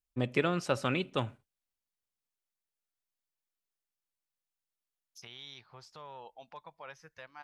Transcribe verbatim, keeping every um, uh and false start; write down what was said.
Metieron sazonito. Sí, justo un poco por ese tema